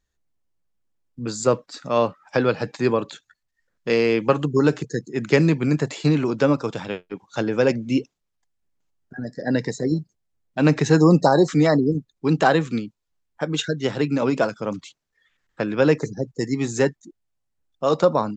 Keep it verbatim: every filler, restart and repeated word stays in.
بالظبط، اه حلوه الحته دي برضو. إيه برضو بيقول لك ات- اتجنب ان انت تهين اللي قدامك او تحرجه، خلي بالك دي. انا ك... انا كسيد، انا كسيد وانت عارفني يعني، وانت, وانت عارفني، ما بحبش حد يحرجني او يجي على كرامتي. خلي بالك الحته دي بالذات. اه طبعا.